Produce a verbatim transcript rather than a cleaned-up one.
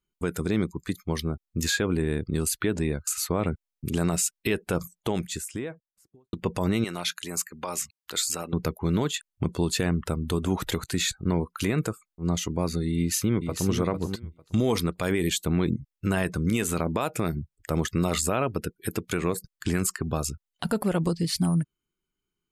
В это время купить можно дешевле велосипеды и аксессуары. Для нас это в том числе пополнение нашей клиентской базы. Потому что за одну такую ночь мы получаем там до двух-трех тысяч новых клиентов в нашу базу, и с ними и потом с ними уже потом работаем. Потом... Можно поверить, что мы на этом не зарабатываем, потому что наш заработок – это прирост клиентской базы. А как вы работаете с новыми?